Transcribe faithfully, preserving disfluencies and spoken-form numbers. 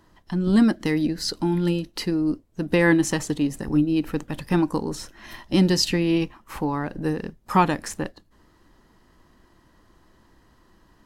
and limit their use only to the bare necessities that we need for the petrochemicals industry, for the products that